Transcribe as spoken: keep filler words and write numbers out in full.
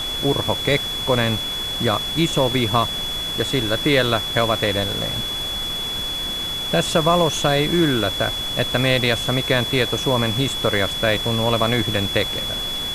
Urho Kekkonen ja Iso Viha, ja sillä tiellä he ovat edelleen. Tässä valossa ei yllätä, että mediassa mikään tieto Suomen historiasta ei tunnu olevan yhdentekevä.